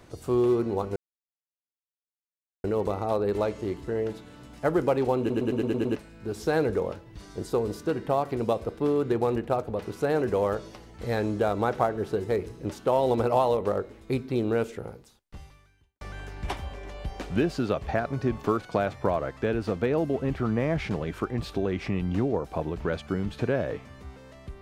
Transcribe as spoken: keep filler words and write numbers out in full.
the food and wanting to know about how they liked the experience. Everybody wanted the Sanador. And so instead of talking about the food, they wanted to talk about the Sanador. And uh, my partner said, hey, install them at all of our eighteen restaurants. This is a patented first-class product that is available internationally for installation in your public restrooms today.